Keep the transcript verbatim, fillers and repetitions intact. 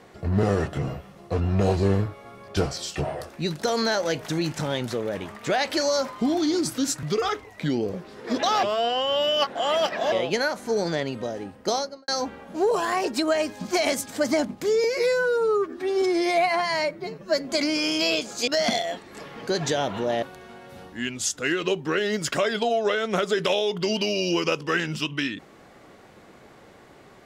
America, another Death Star. You've done that like three times already. Dracula? Who is this Dracula? Oh! Yeah, you're not fooling anybody. Gargamel? Why do I thirst for the blue blood? For delicious birth? Good job, Vlad. Instead of brains, Kylo Ren has a dog doo-doo where that brain should be.